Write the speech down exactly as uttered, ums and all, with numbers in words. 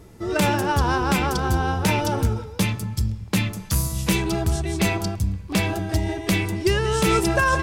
You stop